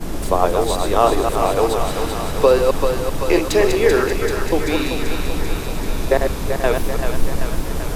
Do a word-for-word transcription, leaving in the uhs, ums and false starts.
files, the audio files, but, but in ten years, it'll be that, that, that, that, that,